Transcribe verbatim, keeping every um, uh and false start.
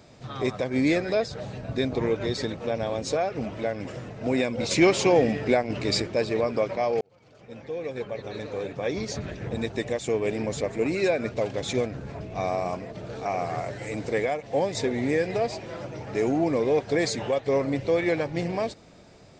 estas viviendas dentro de lo que es el plan Avanzar, un plan muy ambicioso, un plan que se está llevando a cabo en todos los departamentos del país. En este caso venimos a Florida, en esta ocasión a, a entregar once viviendas de uno, dos, tres y cuatro dormitorios, las mismas.